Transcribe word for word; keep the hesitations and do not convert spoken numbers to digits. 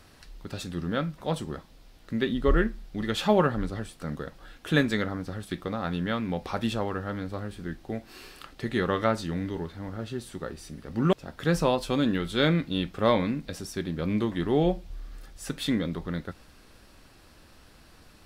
다시 누르면 꺼지고요. 근데 이거를 우리가 샤워를 하면서 할 수 있다는 거예요. 클렌징을 하면서 할 수 있거나 아니면 뭐 바디 샤워를 하면서 할 수도 있고 되게 여러 가지 용도로 사용을 하실 수가 있습니다. 물론 자 그래서 저는 요즘 이 브라운 에스 쓰리 면도기로 습식 면도, 그러니까